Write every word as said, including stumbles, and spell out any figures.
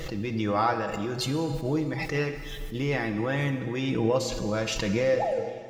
فيديو على اليوتيوب ومحتاج لعنوان ووصف وهاشتاجات